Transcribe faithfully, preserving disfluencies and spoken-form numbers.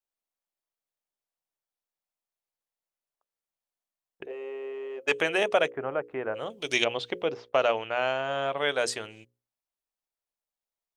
Eh, depende de para qué uno la quiera, ¿no? Pues digamos que pues para una relación